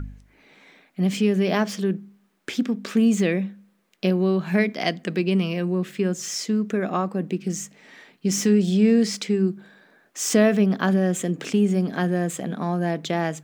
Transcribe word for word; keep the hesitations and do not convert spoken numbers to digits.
And if you're the absolute people pleaser, it will hurt at the beginning. It will feel super awkward because you're so used to serving others and pleasing others and all that jazz.